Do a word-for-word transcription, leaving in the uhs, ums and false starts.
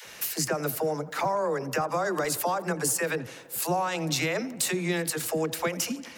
has done the form at Coro and Dubbo. Race five, number seven, Flying Gem, two units at four twenty.